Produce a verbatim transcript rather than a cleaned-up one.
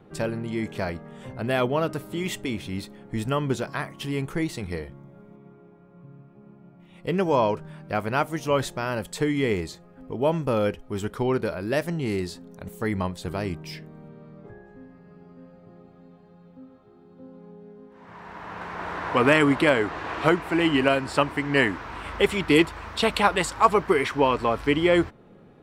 in the U K, and they are one of the few species whose numbers are actually increasing here. In the wild, they have an average lifespan of two years, but one bird was recorded at eleven years and three months of age. Well, there we go. Hopefully you learned something new. If you did, check out this other British wildlife video